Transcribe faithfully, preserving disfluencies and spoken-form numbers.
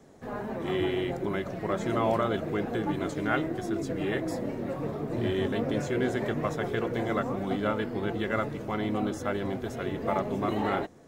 Eh, con la incorporación ahora del puente binacional, que es el C B X, eh, la intención es de que el pasajero tenga la comodidad de poder llegar a Tijuana y no necesariamente salir para tomar una